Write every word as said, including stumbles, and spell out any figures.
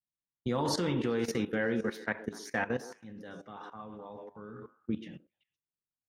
He also enjoys a very respected status in the Bahawalpur region.